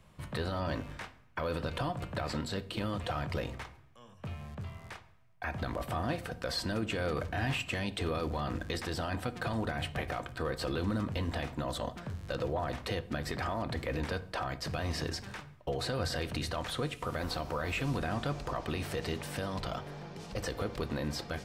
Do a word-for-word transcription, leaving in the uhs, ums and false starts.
design. However, the top doesn't secure tightly. At number five, the Snow Joe Ash J two oh one is designed for cold ash pickup through its aluminum intake nozzle, though the wide tip makes it hard to get into tight spaces. Also, a safety stop switch prevents operation without a properly fitted filter. It's equipped with an inspect